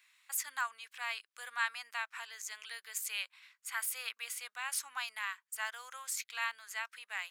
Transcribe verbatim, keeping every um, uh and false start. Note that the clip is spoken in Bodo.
सोनावनिफ्राय बोरमा मेन्दा फालोजों लोगोसे सासे बेसेबा समायना जारौरौ सिख्ला नुजाफैबाय।